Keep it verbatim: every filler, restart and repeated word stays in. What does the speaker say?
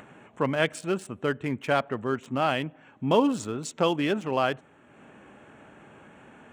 From Exodus, the thirteenth chapter, verse nine, Moses told the Israelites,